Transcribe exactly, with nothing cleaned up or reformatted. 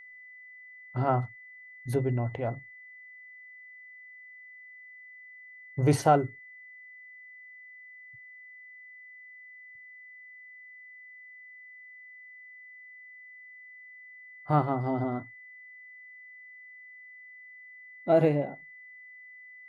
हाँ, जुबिन नौटियाल। विशाल। हाँ हाँ हाँ हाँ। अरे यार,